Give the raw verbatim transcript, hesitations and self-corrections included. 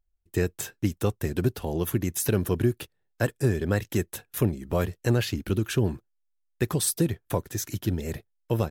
Vite at det du betaler for ditt strømforbruk er øremerket fornybar energiproduksjon. Det koster faktisk ikke mer å være